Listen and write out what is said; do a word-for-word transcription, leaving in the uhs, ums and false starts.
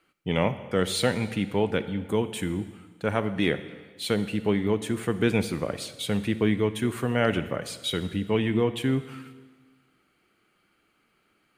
You know, there are certain people that you go to to have a beer. Certain people you go to for business advice. Certain people you go to for marriage advice. Certain people you go to